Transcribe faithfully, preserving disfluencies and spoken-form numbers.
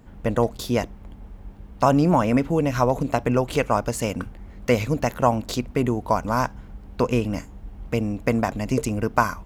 เป็นโรคเครียดตอนนี้หมอยังไม่พูดนะคะว่าคุณแต๊ดเป็นโรคเครียด ร้อยเปอร์เซ็นต์ แต่ให้คุณแต๊ดลองคิดไปดูก่อนว่าตัวเองเนี่ยเป็นเป็นแบบนั้นจริงๆหรือเปล่า